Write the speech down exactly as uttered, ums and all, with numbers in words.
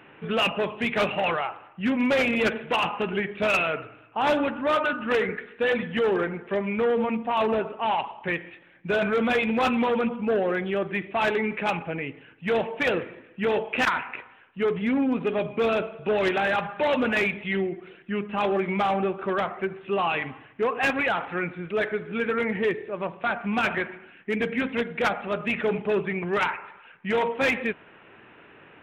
Lump of fecal horror, you maniac bastardly turd! I would rather drink stale urine from Norman Fowler's arse-pit than remain one moment more in your defiling company. Your filth, your cack, your views of a burst boil, I abominate you, you towering mound of corrupted slime. Your every utterance is like a slithering hiss of a fat maggot in the putrid guts of a decomposing rat. Your face is